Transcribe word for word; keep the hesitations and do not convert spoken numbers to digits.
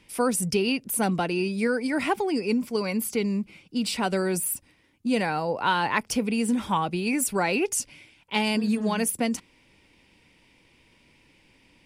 first date somebody, you're you're heavily influenced in each other's, you know, uh, activities and hobbies, right? And mm-hmm. you want to spend time.